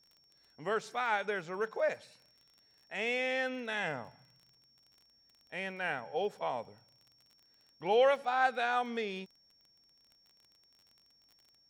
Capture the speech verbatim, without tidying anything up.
In verse five, there's a request. And now, and now, O Father, glorify thou me